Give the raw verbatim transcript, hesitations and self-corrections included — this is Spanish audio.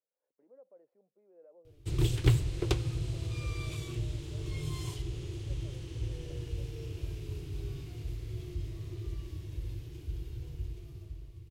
Primero apareció un pibe de la voz del...